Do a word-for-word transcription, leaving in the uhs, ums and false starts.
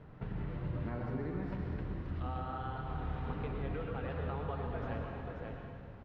Kenal sendiri mas? Uh, makin hedon kali ya, terutama baru persen.